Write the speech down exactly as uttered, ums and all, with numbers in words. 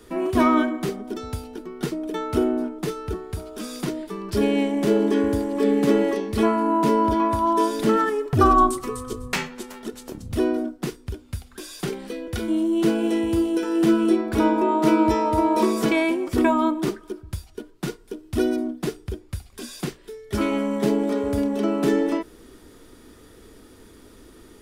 Beyond. Tiptoe time bomb. Keep calm, stay strong.